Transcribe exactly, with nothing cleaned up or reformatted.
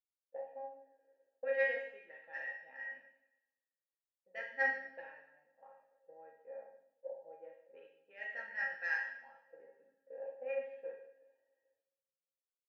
Hogy hogy ezt így le kellett nyelni. De nem bánom azt, hogy hogy ezt végigéltem, nem bánom azt, hogy ez így történt, sőt